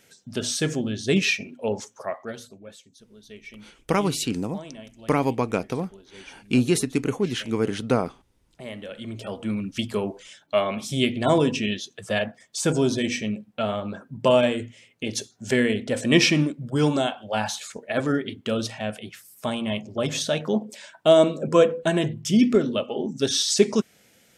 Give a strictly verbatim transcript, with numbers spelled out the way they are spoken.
Право сильного, право богатого. И если ты приходишь и говоришь «да», And uh, Ibn Khaldun, Vico, um, he acknowledges that civilization, um, by its very definition, will not last forever. It does have a finite life cycle. Um, but on a deeper level, the cyclical